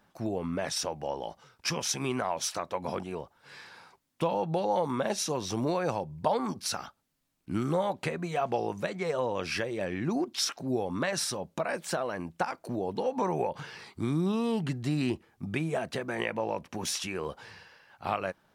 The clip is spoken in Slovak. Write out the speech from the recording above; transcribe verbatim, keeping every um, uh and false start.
Kô meso bolo, čo si mi na ostatok hodil. To bolo meso z môjho bonca. No keby ja bol vedel, že je ľudskú meso predsa len takú dobrú, nikdy by ja tebe nebol odpustil. Ale